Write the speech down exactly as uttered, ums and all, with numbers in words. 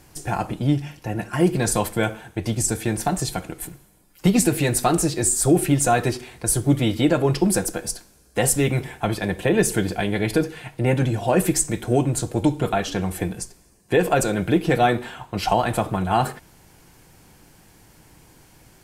per A P I deine eigene Software mit Digistore vierundzwanzig verknüpfen. Digistore vierundzwanzig ist so vielseitig, dass so gut wie jeder Wunsch umsetzbar ist. Deswegen habe ich eine Playlist für dich eingerichtet, in der du die häufigsten Methoden zur Produktbereitstellung findest. Wirf also einen Blick hier rein und schau einfach mal nach,